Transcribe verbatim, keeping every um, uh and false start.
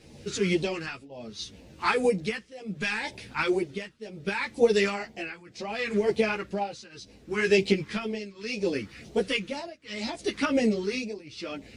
So you don't have laws. I would get them back. I would get them back where they are, and I would try and work out a process where they can come in legally. But they gotta, they have to come in legally, Sean.